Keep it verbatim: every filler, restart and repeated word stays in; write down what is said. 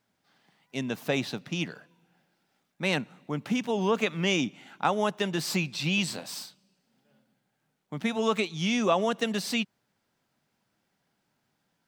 in the face of Peter. Man, when people look at me, I want them to see Jesus. When people look at you, I want them to see